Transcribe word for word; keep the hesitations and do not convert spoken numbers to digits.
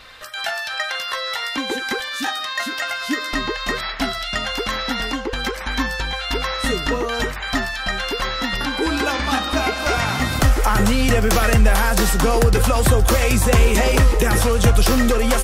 I need everybody in the house just to go with the flow so crazy. Hey, dance floor যত সুন্দর